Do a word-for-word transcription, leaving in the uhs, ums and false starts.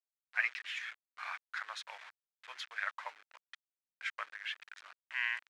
eigentlich ah, kann das auch sonst woher kommen und eine spannende Geschichte sein. Mhm.